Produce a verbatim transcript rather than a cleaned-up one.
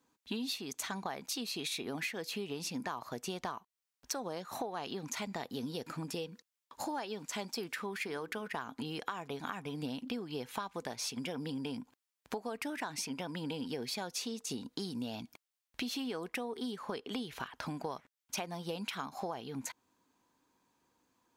允许餐馆继续使用社区人行道和街道作为户外用餐的营业空间。户外用餐最初是由州长于二零二零年六月发布的行政命令，不过州长行政命令有效期仅一年，必须由州议会立法通过，才能延长户外用餐。